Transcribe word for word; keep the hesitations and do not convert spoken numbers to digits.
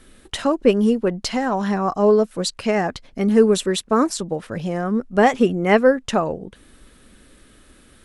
hoping he would tell how Olaf was kept and who was responsible for him, but he never told.